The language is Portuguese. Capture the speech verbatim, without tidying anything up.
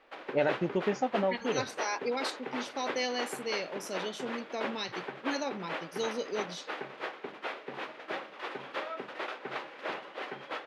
Era aquilo que eu pensava na Mas lá altura. está, eu acho que o que lhes falta é L S D, ou seja, eles são muito dogmáticos. Não é dogmáticos, eles, eles